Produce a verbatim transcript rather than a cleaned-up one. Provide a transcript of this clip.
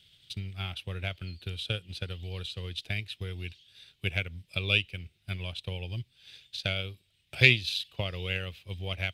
and asked what had happened to a certain set of water storage tanks where we'd we'd had a, a leak and, and lost all of them. So he's quite aware of, of what happened.